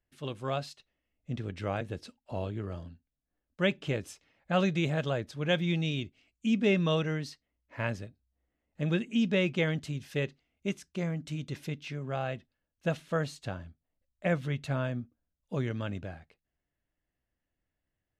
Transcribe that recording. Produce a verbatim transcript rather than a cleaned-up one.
full of rust into a drive that's all your own. Brake kits, L E D headlights, whatever you need, eBay Motors has it. And with eBay Guaranteed Fit, it's guaranteed to fit your ride the first time, every time, or your money back.